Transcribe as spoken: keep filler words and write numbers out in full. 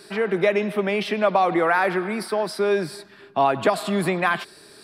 To get information about your Azure resources, uh, just using natural